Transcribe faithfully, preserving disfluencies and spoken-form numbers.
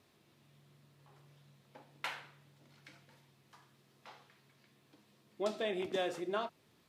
One thing he does, he not